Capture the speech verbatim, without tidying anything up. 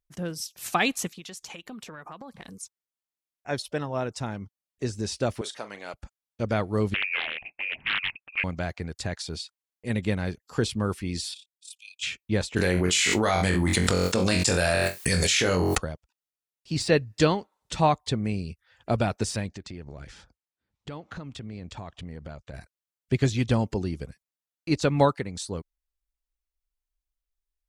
those fights if you just take them to Republicans. I've spent a lot of time as this stuff was coming up about Roe v. going back into Texas. And again, I Chris Murphy's speech yesterday, which, Rob, maybe we can put the link to that in the show prep. He said, don't talk to me about the sanctity of life. Don't come to me and talk to me about that because you don't believe in it. It's a marketing slogan.